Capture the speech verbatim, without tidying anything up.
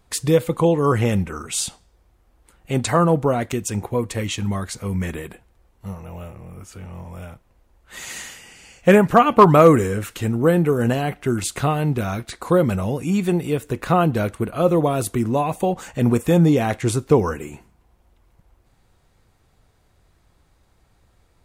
difficult or hinders. Internal brackets and quotation marks omitted. I don't know what I'm saying all that. An improper motive can render an actor's conduct criminal, even if the conduct would otherwise be lawful and within the actor's authority.